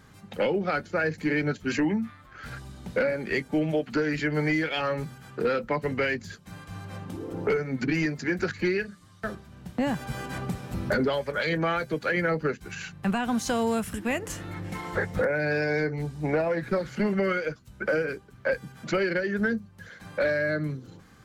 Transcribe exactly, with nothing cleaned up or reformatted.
hooguit vijf keer in het seizoen. En ik kom op deze manier aan, uh, pak een beet, een drieëntwintig keer. Ja. En dan van één maart tot één augustus. En waarom zo uh, frequent? Uh, nou, ik had vroeger uh, uh, uh, twee redenen. Uh,